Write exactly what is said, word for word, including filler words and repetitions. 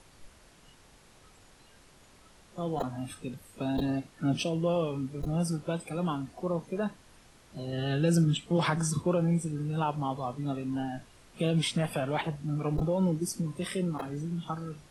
طبعا هختلف. فاحنا ان شاء الله بمناسبة بقى الكلام عن الكورة وكده آه لازم نشوفوا حجز كورة ننزل نلعب مع بعضينا، لان كده مش نافع الواحد من رمضان والجسم منتخن، عايزين نحرر